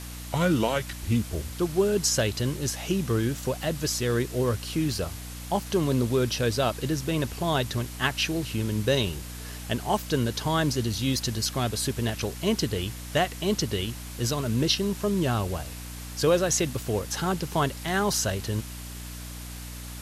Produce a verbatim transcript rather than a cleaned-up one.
I like people. The word Satan is Hebrew for adversary or accuser. Often when the word shows up, it has been applied to an actual human being. And often the times it is used to describe a supernatural entity, that entity is on a mission from Yahweh. So as I said before, it's hard to find our Satan